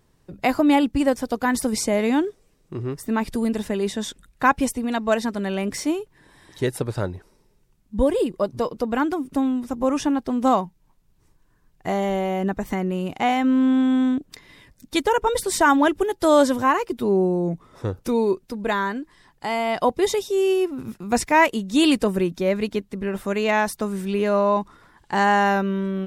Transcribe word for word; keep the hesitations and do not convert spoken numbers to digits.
Έχω μια ελπίδα ότι θα το κάνει στο Viserion, mm-hmm. στη μάχη του Winterfell ίσως, κάποια στιγμή να μπορέσει να τον ελέγξει. Και έτσι θα πεθάνει. Μπορεί. Ο, το, τον Bran τον, τον, θα μπορούσα να τον δω ε, να πεθαίνει. Ε, και τώρα πάμε στο Σάμουελ, που είναι το ζευγαράκι του, του, του Bran, ε, ο οποίος έχει, βασικά η Γκίλη το βρήκε, βρήκε την πληροφορία στο βιβλίο ε,